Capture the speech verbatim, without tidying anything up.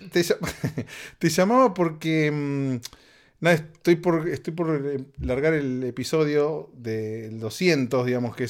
Te, te llamaba porque mmm, nada, estoy por estoy por largar el episodio del doscientos, digamos, que es